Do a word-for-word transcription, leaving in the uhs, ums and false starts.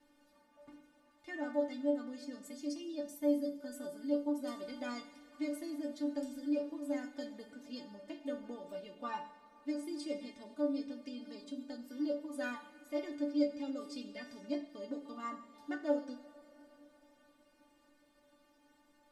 Theo đó, Bộ Tài nguyên và Môi trường sẽ chịu trách nhiệm xây dựng cơ sở dữ liệu quốc gia về đất đai. Việc xây dựng trung tâm dữ liệu quốc gia cần được thực hiện một cách đồng bộ và hiệu quả. Việc di chuyển hệ thống công nghệ thông tin về trung tâm dữ liệu quốc gia sẽ được thực hiện theo lộ trình đã thống nhất với Bộ Công an, bắt đầu từ